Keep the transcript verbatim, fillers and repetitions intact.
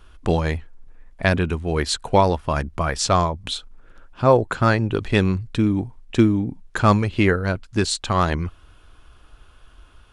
"Boy," added a voice qualified by sobs. "How kind of him to, to come here at this time."